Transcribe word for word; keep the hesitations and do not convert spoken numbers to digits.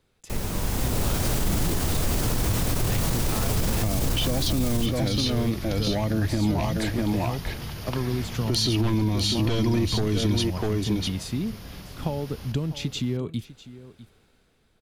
It's also known, as, also known as water hemlock. Water hemlock. Of a really strong this is one of the most deadly poisonous poisonous B C called Don Ciccio